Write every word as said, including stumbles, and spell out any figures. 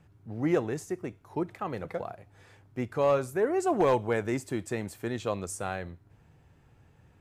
realistically could come into okay. play, because there is a world where these two teams finish on the same